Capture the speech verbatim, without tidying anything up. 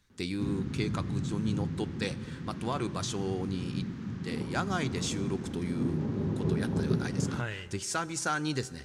っていう計画書にのっとって、まあ、とある場所に行って野外で収録ということをやったではないですか。はい、で久々にですね